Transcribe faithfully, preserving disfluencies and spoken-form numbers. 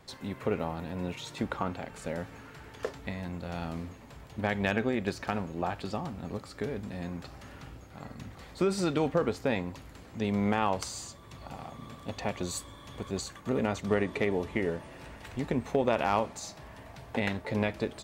You put it on and there's just two contacts there, and um, magnetically it just kind of latches on. It looks good. And um, so this is a dual purpose thing. The mouse um, attaches with this really nice braided cable here. You can pull that out and connect it